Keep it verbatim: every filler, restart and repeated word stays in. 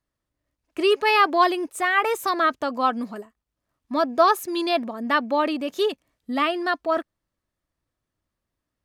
कृपया बलिङ चाँडै समाप्त गर्नुहोला! म दस मिनेटभन्दा बढीदेखि लाइनमा पर्ख